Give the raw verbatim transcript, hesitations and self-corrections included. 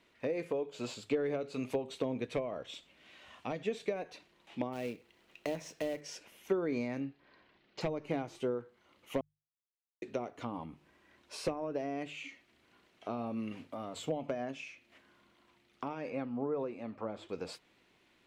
Hey folks, this is Gary Hudson, Folkstone Guitars. I just got my S X Furion Telecaster from dot com. Solid ash, um, uh, swamp ash. I am really impressed with this.